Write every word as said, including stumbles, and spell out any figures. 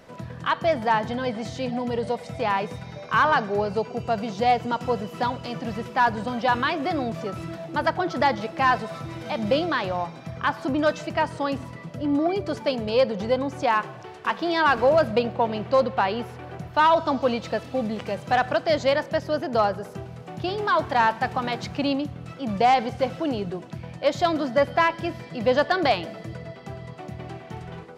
Apesar de não existir números oficiais, Alagoas ocupa a vigésima posição entre os estados onde há mais denúncias, mas a quantidade de casos é bem maior. Há subnotificações e muitos têm medo de denunciar. Aqui em Alagoas, bem como em todo o país, faltam políticas públicas para proteger as pessoas idosas. Quem maltrata comete crime e deve ser punido. Este é um dos destaques e veja também.